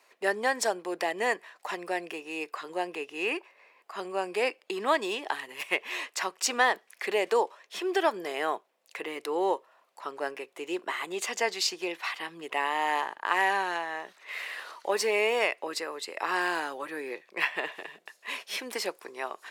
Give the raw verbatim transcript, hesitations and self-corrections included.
몇 년 전보다는 관광객이 관광객이 관광객 인원이 아, 네. 적지만 그래도 힘들었네요. 그래도 관광객들이 많이 찾아주시길 바랍니다. 아, 어제 어제 어제 아 월요일 힘드셨군요.